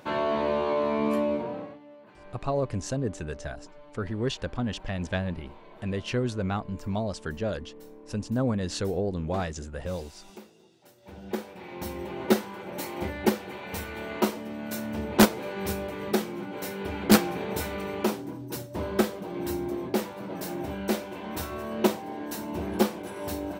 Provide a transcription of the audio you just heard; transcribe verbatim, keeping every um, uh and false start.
Apollo consented to the test, for he wished to punish Pan's vanity, and they chose the mountain Tmolus for judge, since no one is so old and wise as the hills.